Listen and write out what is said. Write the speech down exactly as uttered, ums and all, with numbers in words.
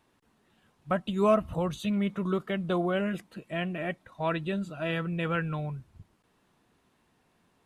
But you are forcing me to look at the wealth and at origins I have never known.